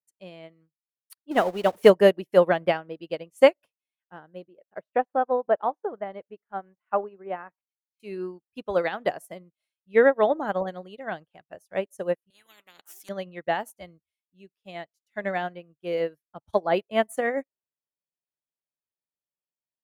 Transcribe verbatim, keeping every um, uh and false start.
in, you know, we don't feel good, we feel run down, maybe getting sick, uh, maybe it's our stress level, but also then it becomes how we react to people around us. And you're a role model and a leader on campus, right? So if you are not feeling your best and you can't turn around and give a polite answer,